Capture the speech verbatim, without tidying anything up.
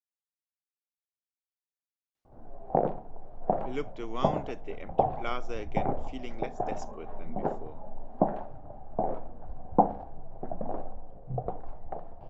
He looked around at the empty plaza again, feeling less desperate than before.